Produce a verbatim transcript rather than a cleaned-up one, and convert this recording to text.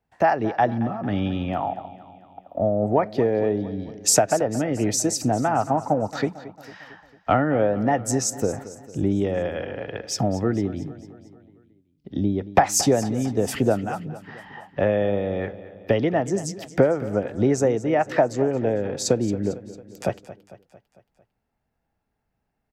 Tal et Alima, mais on, on voit que Satal et Alima ils réussissent finalement à rencontrer un euh, nadiste, les, euh, si on veut, les, les, les passionnés de Freedom Lab. Euh, ben, les nadistes disent qu'ils peuvent les aider à traduire le, ce livre-là. Fait,